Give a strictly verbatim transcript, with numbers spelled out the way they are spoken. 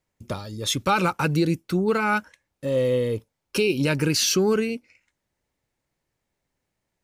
Italia. Si parla addirittura eh, che gli aggressori